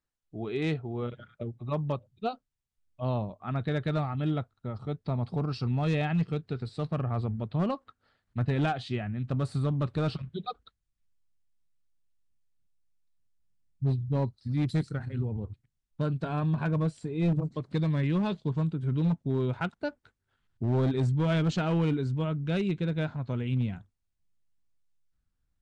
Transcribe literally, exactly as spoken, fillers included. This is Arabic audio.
وايه و- وتظبط كده. اه انا كده كده هعمل لك خطه ما تخرش الميه، يعني خطه السفر هظبطها لك. ما تقلقش يعني، انت بس ظبط كده شنطتك. بالظبط، دي فكره حلوه برضه. فانت اهم حاجه بس ايه، ظبط كده مايوهك وشنطه هدومك وحاجتك. والاسبوع يا باشا، اول الاسبوع الجاي كده كده احنا طالعين يعني.